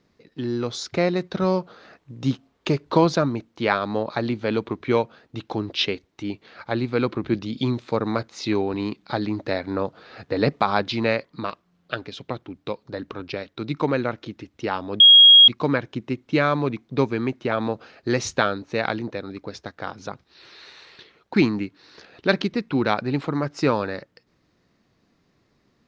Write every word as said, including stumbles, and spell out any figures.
Lo scheletro di che cosa mettiamo a livello proprio di concetti, a livello proprio di informazioni all'interno delle pagine, ma anche e soprattutto del progetto, di come lo architettiamo, di come architettiamo, di dove mettiamo le stanze all'interno di questa casa. Quindi l'architettura dell'informazione